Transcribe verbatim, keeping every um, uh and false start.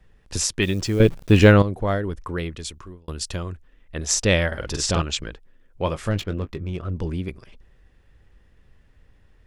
To spit into it, the general inquired with grave disapproval in his tone and a stare of astonishment, while the Frenchman looked at me unbelievingly.